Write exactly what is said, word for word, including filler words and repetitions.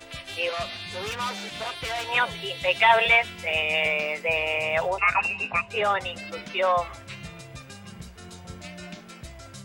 Digo, tuvimos doce años impecables de, de una comunicación, inclusión,